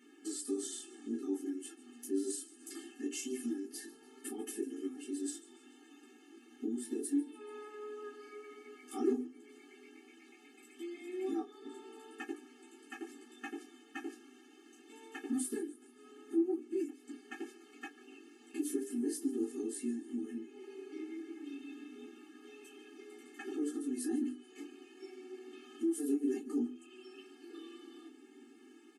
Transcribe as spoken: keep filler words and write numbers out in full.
Christus mit aufnimmt, dieses Achievement fortfindet, oder dieses, wo muss jetzt hin? Hallo? Ja. Was denn? Wo, wie? Geht's vielleicht vom Westendorf aus hier nur hin? Aber das kann doch nicht sein. Ich muss jetzt irgendwie da hinkommen.